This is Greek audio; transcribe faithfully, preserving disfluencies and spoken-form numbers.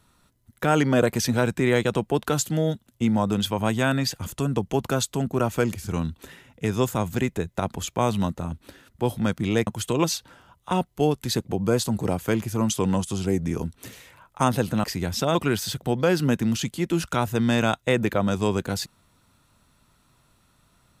Καλημέρα και συγχαρητήρια για το podcast μου. Είμαι ο Αντώνης Βαβαγιάννης. Αυτό είναι το podcast των Κουραφέλκυθρων. Εδώ θα βρείτε τα αποσπάσματα που έχουμε επιλέξει ακουστόλας από τις εκπομπές των Κουραφέλκυθρων στο Νόστος Radio. Αν θέλετε να για σας, ολόκληρες τις εκπομπές με τη μουσική τους κάθε μέρα έντεκα με δώδεκα